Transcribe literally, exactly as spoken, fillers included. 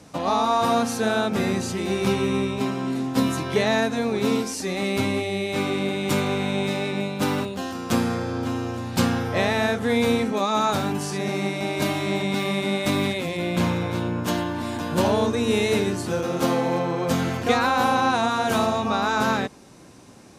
Awesome is He, together we sing. Everyone sing. Holy is the Lord God.